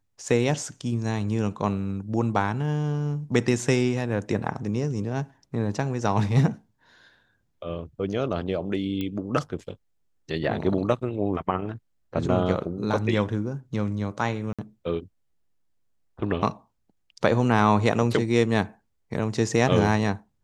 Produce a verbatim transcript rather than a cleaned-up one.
xê ét skin ra hình như là còn buôn bán ờ, bê tê xê hay là tiền ảo tiền niếc gì nữa, nên là chắc mới giàu đấy á. Ờ, tôi nhớ là như ông đi buôn đất thì phải, dạng dạng cái buôn Ồ, đất nó làm ăn á, nói thành chung là ra kiểu cũng có làm nhiều tiền. thứ á, nhiều nhiều tay luôn. Ừ, đúng rồi. Ờ, vậy hôm nào hẹn ông chơi Chúc. game nha. Hẹn ông chơi xê ét r Ừ, hai nha.